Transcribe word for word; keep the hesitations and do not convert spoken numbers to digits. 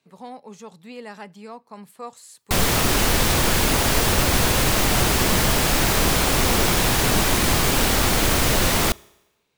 Prends aujourd'hui la radio comme force pour...